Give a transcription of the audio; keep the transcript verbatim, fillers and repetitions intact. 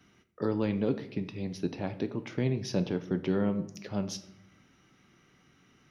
Irlay Nook contains the Tactical Training Centre for Durham Constabulary.